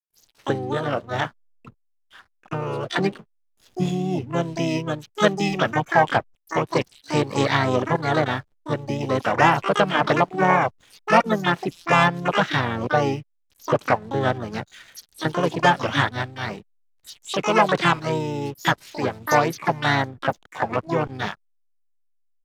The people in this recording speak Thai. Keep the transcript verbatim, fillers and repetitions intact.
อืม อะไรแบบเนี้ย เออ อันนี้ ดี เงินดี เงิน เงินดีเหมือนพอ ๆ กับพรอเจกต์ Train เอไอ อะไรพวกเนี้ยเลยนะ เงินดีเลย แต่ว่าก็จะมาเป็นรอบ ๆ รอบหนึ่งมา สิบ วัน แล้วก็หายไปเกือบ สอง เดือน อย่างเงี้ย ฉันก็เลยคิดว่า เดี๋ยวหางานใหม่ ฉันก็ลองไปทำไอ้อัดเสียง Voice Command กับ ของรถยนต์น่ะ